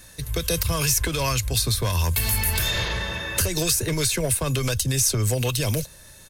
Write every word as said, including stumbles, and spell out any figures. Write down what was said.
Et peut-être un risque d'orage pour ce soir. Très grosse émotion en fin de matinée ce vendredi à Mont.